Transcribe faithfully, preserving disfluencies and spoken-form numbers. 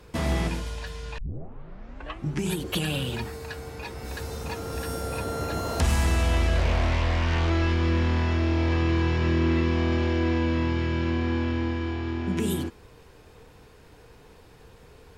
Big Game.